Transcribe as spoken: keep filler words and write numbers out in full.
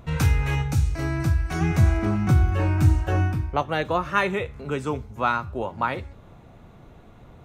Lọc này có hai hệ người dùng và của máy.